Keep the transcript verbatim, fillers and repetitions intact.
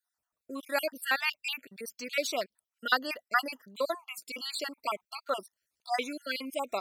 उलट जालें एक डिस्टिलेशन मागीर आनीक दोन डिस्टिलेशन काडटकच तो यू वायन जाता.